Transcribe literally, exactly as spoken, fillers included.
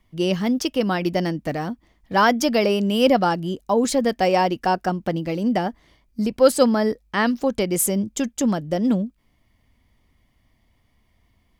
ಗೆ ಹಂಚಿಕೆ ಮಾಡಿದ ನಂತರ, ರಾಜ್ಯಗಳೇ ನೇರವಾಗಿ ಔಷಧ ತಯಾರಿಕಾ ಕಂಪನಿಗಳಿಂದ ಲಿಪೊಸೊಮಲ್ ಆಂಫೊಟೆರಿಸಿನ್ ಚುಚ್ಚುಮದ್ದನ್ನು